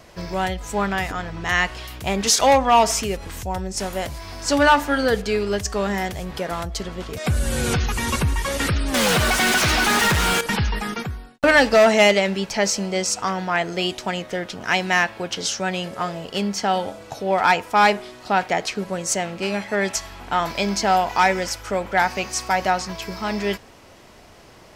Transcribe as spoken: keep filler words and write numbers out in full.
run Fortnite on a Mac and just overall see the performance of it. So without further ado, let's go ahead and get on to the video. We're gonna go ahead and be testing this on my late twenty thirteen iMac, which is running on an Intel Core i five clocked at two point seven gigahertz, um, Intel Iris Pro graphics five thousand two hundred.